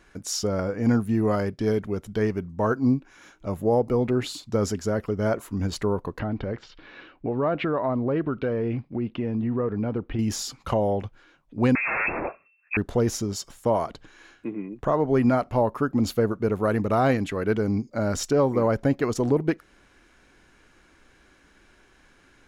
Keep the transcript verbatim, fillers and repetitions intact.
It's an interview I did with David Barton of Wall Builders, does exactly that from historical context. Well, Roger, on Labor Day weekend, you wrote another piece called When Replaces Thought. Mm-hmm. Probably not Paul Krugman's favorite bit of writing, but I enjoyed it. And uh, still, though, I think it was a little bit